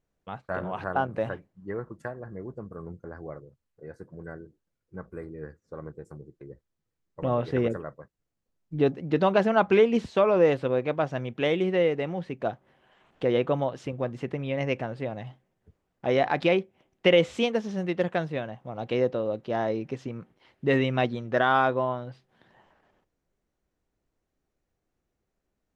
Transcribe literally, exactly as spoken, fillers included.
Más, sea, tengo no- o sea, o bastante. sea, llego a escucharlas, me gustan, pero nunca las guardo. Yo soy como una, una playlist solamente de esa música y ya. O cuando No, quiero sí, escucharla, pues. yo, yo tengo que hacer una playlist solo de eso, porque ¿qué pasa? En mi playlist de, de música, que ahí hay como cincuenta y siete millones de canciones. Ahí- aquí hay trescientas sesenta y tres canciones. Bueno, aquí hay de todo. Aquí hay que sí, desde Imagine Dragons.